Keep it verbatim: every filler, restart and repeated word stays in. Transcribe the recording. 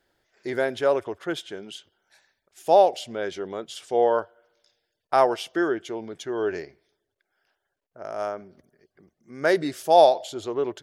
evangelical Christians false measurements for our spiritual maturity. Um, maybe false is a little too